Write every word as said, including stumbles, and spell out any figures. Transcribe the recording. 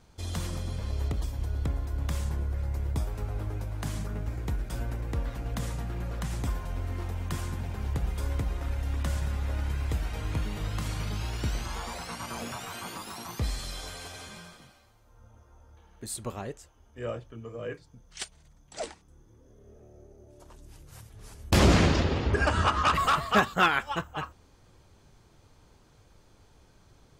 Bist du bereit? Ja, ich bin bereit.